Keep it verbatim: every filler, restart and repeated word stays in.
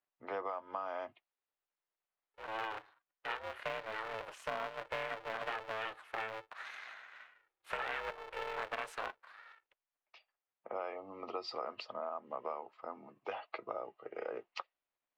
إجابة عامة يعني. اه هو فعلا بس هو كده بيقعد على دماغ فاهم. في أيام المدرسة أيام المدرسة وأيام ثانوية عامة بقى وفاهم والضحك بقى وكده